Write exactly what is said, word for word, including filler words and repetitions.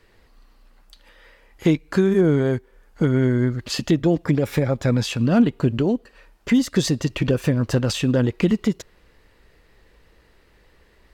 Et que euh, euh, c'était donc une affaire internationale, et que donc, puisque c'était une affaire internationale et qu'elle était